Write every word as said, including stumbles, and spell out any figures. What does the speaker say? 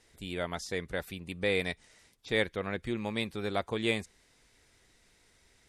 ma sempre a fin di bene. Certo non è più il momento dell'accoglienza